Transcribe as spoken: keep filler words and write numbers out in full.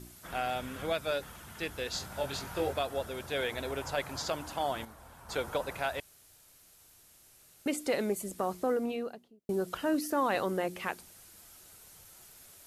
Um, whoever did this obviously thought about what they were doing, and it would have taken some time to have got the cat in. Mister and Missus Bartholomew are keeping a close eye on their cat.